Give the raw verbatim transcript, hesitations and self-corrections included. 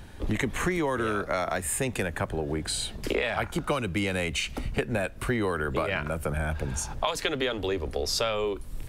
You can pre-order, yeah. uh, I think, in a couple of weeks. Yeah. I keep going to B and H, hitting that pre-order button, yeah. nothing happens. Oh, it's going to be unbelievable. So